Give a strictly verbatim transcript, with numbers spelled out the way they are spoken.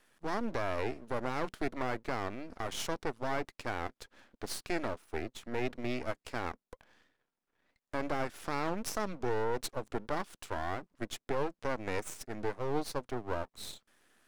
One day, when out with my gun, I shot a white cat, the skin of which made me a cap. And I found some birds of the dove tribe which built their nests in the holes of the rocks.